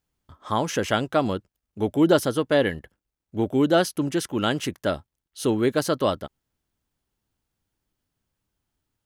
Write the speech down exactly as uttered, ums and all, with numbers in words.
हांव शशांक कामत, गोकुळदासाचो पॅरंट. गोकुळदास तुमच्या स्कुलांत शिकता, सव्वेक आसा तो आतां.